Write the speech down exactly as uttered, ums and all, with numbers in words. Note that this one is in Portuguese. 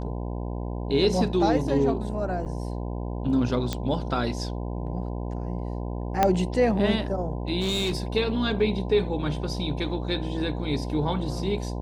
Esse Mortais do... ou do... Jogos Vorazes? Não, Jogos Mortais. Mortais? É o de terror, é, então. Isso, que não é bem de terror, mas tipo assim, o que eu quero dizer com isso? Que o Round six